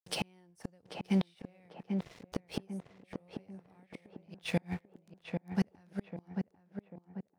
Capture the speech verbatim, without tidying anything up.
can, so that we can share can the peace and joy of our nature, nature with everyone, with everyone, with